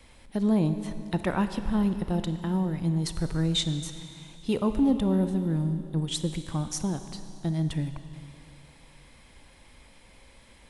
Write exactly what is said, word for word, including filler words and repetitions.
At length, after occupying about an hour in these preparations, he opened the door of the room in which the Vicomte slept, and entered.